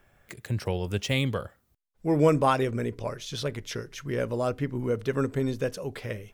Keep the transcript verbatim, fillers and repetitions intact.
control of the chamber. We're one body of many parts, just like a church. We have a lot of people who have different opinions. That's okay.